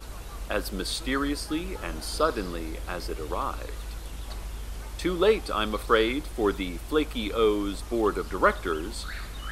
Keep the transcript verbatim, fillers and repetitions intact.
as mysteriously and suddenly as it arrived. Too late, I'm afraid, for the Flaky O's board of directors,